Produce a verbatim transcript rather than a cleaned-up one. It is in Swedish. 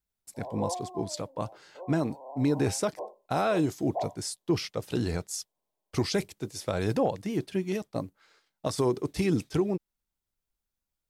ner på Maslows behovstrappa. Men med det sagt är ju fortsatt det största frihetsprojektet i Sverige idag. Det är ju tryggheten. Alltså, och tilltron.